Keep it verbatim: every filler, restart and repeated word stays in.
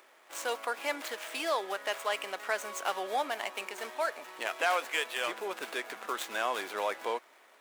So for him to feel what that's like in the presence of a woman, I think is important. Yeah, that was good, Joe. People with addictive personalities are like both.